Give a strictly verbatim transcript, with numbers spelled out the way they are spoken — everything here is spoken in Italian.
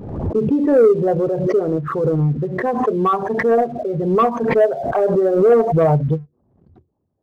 I titoli di lavorazione furono "The Custom Massacre" e "The Massacre at the Rosebud".